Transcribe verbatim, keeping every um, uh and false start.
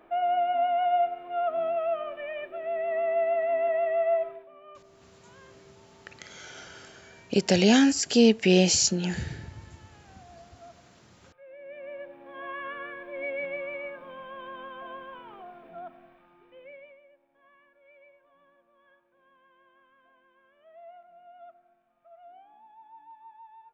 Итальянские песни.